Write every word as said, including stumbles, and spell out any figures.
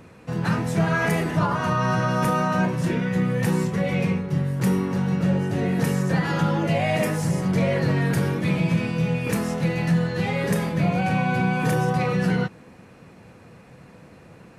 I'm trying hard to escape, but this town is killing me, it's killing me, it's killing me.